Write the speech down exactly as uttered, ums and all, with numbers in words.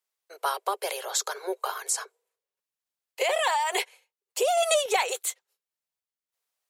Tempaa paperiroskan mukaansa. Perään! Kiinni jäit!